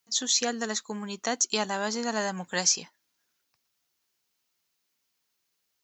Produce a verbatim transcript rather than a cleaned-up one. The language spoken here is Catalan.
social de les comunitats i a la base de la democràcia.